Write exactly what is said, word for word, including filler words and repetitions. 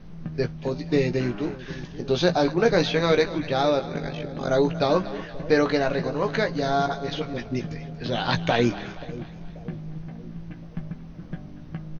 de, Spoti- de, de YouTube. Entonces, alguna canción habré escuchado, alguna canción me habrá gustado, pero que la reconozca ya eso es mentirte. O sea, hasta ahí.